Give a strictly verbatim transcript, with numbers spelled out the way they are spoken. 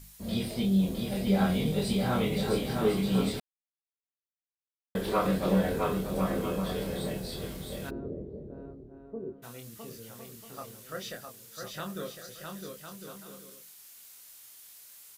gifting you, gifting yeah, you, because you have this way how you use coming from a coming from a pressure, pressure,